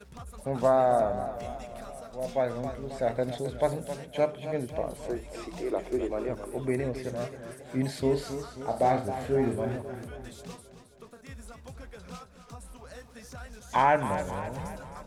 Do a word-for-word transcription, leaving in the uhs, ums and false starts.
On va, on va par exemple certaines choses. Par exemple, tu, as, tu viens de penser, citer la feuille de manioc. Au Bénin aussi, on a une sauce à base de feuilles de manioc. Ah non,